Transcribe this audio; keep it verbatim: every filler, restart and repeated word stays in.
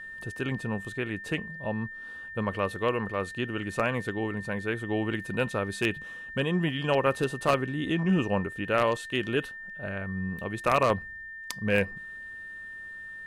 tage stilling til nogle forskellige ting om, hvem har klaret sig godt, hvem har klaret sig skidt, hvilke signings er gode, hvilke signings er ikke så gode, hvilke tendenser har vi set. Men inden vi lige når dertil, så tager vi lige en nyhedsrunde, fordi der er også sket lidt. Um, og vi starter med